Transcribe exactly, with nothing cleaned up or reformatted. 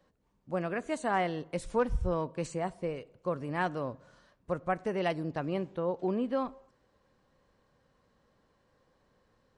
Bueno, gracias al esfuerzo que se hace coordinado por parte del Ayuntamiento, unido